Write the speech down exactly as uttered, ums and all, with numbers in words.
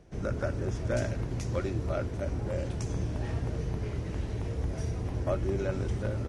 That understand what is birth and death. What will understand?